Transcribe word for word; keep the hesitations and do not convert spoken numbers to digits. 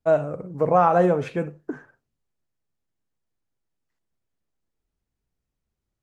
آه، بالراحه عليا مش كده.